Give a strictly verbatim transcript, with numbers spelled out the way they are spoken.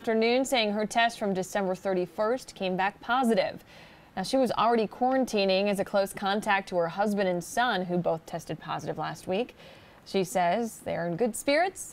Afternoon saying her test from December thirty-first came back positive. Now, she was already quarantining as a close contact to her husband and son, who both tested positive last week. She says they're in good spirits